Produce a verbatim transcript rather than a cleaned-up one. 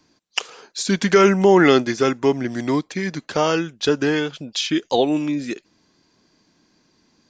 C'est également l'un des albums les mieux notés de Karl Tjader chez Allmusic.